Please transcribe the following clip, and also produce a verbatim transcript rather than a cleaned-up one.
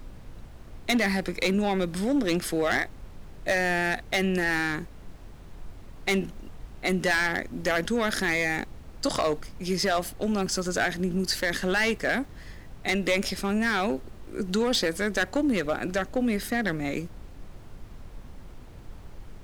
En daar heb ik enorme bewondering voor. Uh, en, uh, en, en daar, daardoor ga je toch ook jezelf, ondanks dat het eigenlijk niet moet vergelijken. En denk je van, nou, doorzetten, daar kom je, daar kom je verder mee.